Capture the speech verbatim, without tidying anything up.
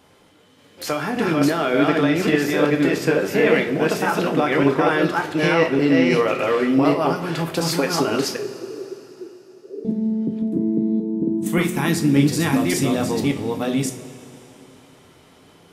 So how do we know the glaciers are disappearing? What does that look like on the ground here in Europe? Well, I went off to Switzerland. three thousand metres above sea level.